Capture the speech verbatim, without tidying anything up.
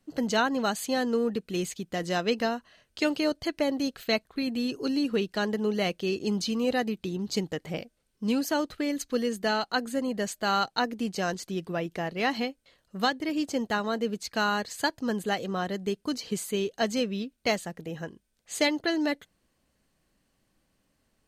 ਪੰਜਾਹ ਨਿਵਾਸੀਆਂ ਨੂੰ ਡਿਪਲੇਸ ਕੀਤਾ ਜਾਵੇਗਾ ਕਿਉਂਕਿ ਉੱਥੇ ਪੈਂਦੀ ਇੱਕ ਫੈਕਟਰੀ ਦੀ ਉੱਲੀ ਹੋਈ ਕੰਧ ਨੂੰ ਲੈ ਕੇ ਇੰਜੀਨੀਅਰਾਂ ਦੀ ਟੀਮ ਚਿੰਤਤ ਹੈ। ਨਿਊ ਸਾਊਥ ਵੇਲਜ਼ ਪੁਲਿਸ ਦਾ ਅਗਜ਼ਨੀ ਦਸਤਾ ਅੱਗ ਦੀ ਜਾਂਚ ਦੀ ਅਗਵਾਈ ਕਰ ਰਿਹਾ ਹੈ। ਵੱਧ ਰਹੀ ਚਿੰਤਾਵਾਂ ਦੇ ਵਿਚਕਾਰ ਸੱਤ ਮੰਜ਼ਲਾ ਇਮਾਰਤ ਦੇ ਕੁਝ ਹਿੱਸੇ ਅਜੇ ਵੀ ਢਹਿ ਸਕਦੇ ਹਨ। Central metro